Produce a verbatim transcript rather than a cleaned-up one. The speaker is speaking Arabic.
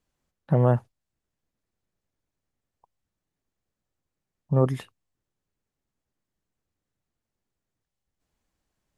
تمام. قول لي.